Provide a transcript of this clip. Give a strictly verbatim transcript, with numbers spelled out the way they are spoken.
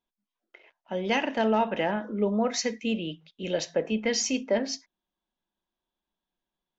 Al llarg de l'obra, l'humor satíric i les petites cites